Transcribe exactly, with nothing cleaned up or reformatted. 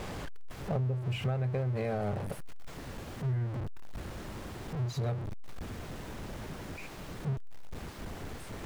انضف مش معنى كده ان هي بالظبط